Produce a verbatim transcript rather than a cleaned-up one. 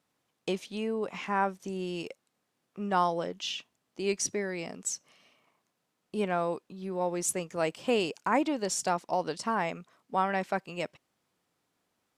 if you have the knowledge, the experience, you know, you always think like, hey, I do this stuff all the time. Why don't I fucking get paid?